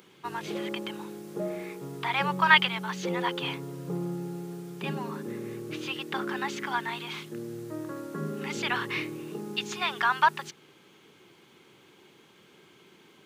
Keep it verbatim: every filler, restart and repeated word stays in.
まま続けても誰も来なければ死ぬだけ。でも不思議と悲しくはないです。むしろいちねん頑張った